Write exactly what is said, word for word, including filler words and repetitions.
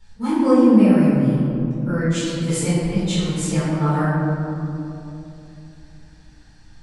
When will you marry me? Urged this impetuous young lover.